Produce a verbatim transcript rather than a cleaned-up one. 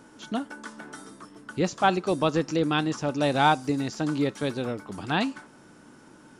सुन, यसपालिको बजेटले मानिसहरूलाई राहत दिने सङ्घीय ट्रेजररको भनाई।